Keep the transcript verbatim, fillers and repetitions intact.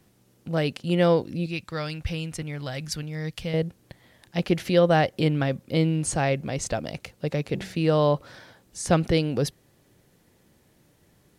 like, you know, you get growing pains in your legs when you're a kid. I could feel that in my inside my stomach. Like I could feel something was